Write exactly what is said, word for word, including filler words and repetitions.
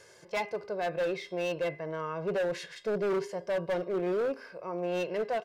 Látjátok, továbbra is még ebben a videós stúdió setupban ülünk, ami nem tart